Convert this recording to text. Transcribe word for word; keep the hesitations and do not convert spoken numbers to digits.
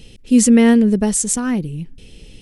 He's a man of the best society.